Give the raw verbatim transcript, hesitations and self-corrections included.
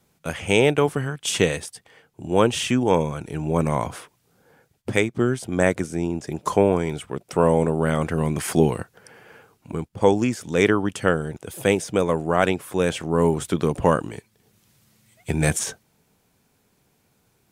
a hand over her chest, one shoe on and one off. Papers, magazines, and coins were thrown around her on the floor. When police later returned, the faint smell of rotting flesh rose through the apartment. And that's